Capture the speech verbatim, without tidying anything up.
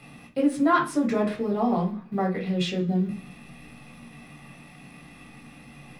"It is not so dreadful at all," Margaret had assured them.